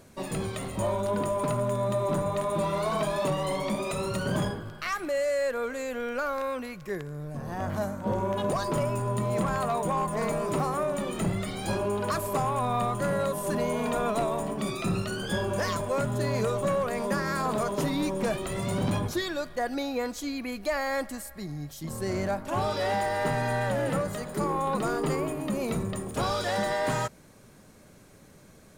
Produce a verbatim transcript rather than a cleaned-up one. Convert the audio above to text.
I met a little lonely girl one day while I was walking home. I saw a girl sitting alone. There were tears rolling down her cheek. She looked at me and she began to speak. She said, Tony, no, she called my name. Tony.